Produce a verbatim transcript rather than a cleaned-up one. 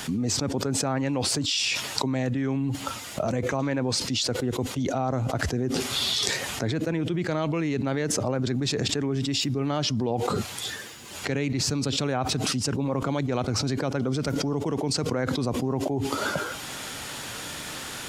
my jsme potenciálně nosič jako médium reklamy nebo spíš takový jako P R aktivit. Takže ten YouTube kanál byl jedna věc, ale řekl bych, že ještě důležitější byl náš blog, který, když jsem začal já před třiceti dvěma rokama dělat, tak jsem říkal, tak dobře, tak půl roku do konce projektu, za půl roku